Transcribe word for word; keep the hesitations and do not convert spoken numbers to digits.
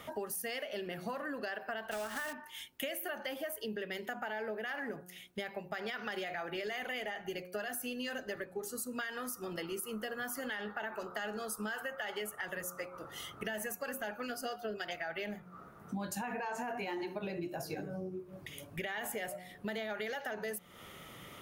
por ser el mejor lugar para trabajar. ¿Qué estrategias implementa para lograrlo? Me acompaña María Gabriela Herrera, directora senior de Recursos Humanos Mondelez Internacional, para contarnos más detalles al respecto. Gracias por estar con nosotros, María Gabriela. Muchas gracias a ti, Angie, por la invitación. Gracias. María Gabriela, tal vez